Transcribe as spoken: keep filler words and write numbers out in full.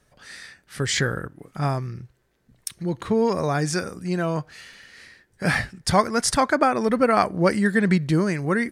For sure. Um, well, cool, Eliza. You know, talk. Let's talk about a little bit about what you're going to be doing. What are you,